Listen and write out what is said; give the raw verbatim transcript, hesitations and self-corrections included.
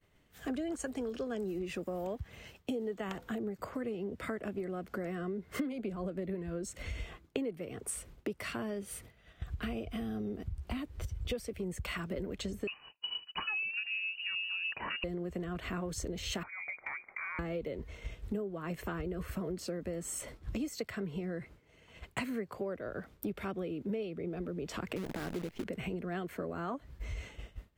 I'm doing something a little unusual in that I'm recording part of your Lovegram, maybe all of it, who knows, in advance, because I am at Josephine's cabin, which is the with an outhouse and a shack and no Wi-Fi, no phone service. I used to come here every quarter. You probably may remember me talking about it if you've been hanging around for a while.